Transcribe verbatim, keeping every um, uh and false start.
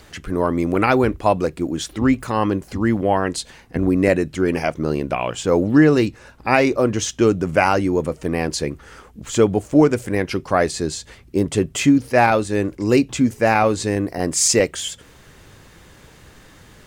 entrepreneur. I mean, when I went public, it was three common, three warrants, and we netted three and a half million dollars. So really, I understood the value of a financing. So before the financial crisis, into two thousand, late two thousand six,